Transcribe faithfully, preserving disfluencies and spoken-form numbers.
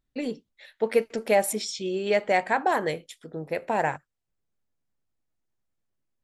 ali. Porque tu quer assistir até acabar, né? Tipo, tu não quer parar.